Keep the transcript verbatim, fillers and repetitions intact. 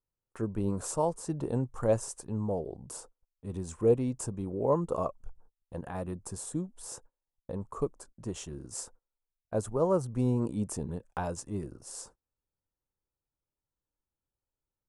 After being salted and pressed in molds, it is ready to be warmed up and added to soups and cooked dishes, as well as being eaten as is.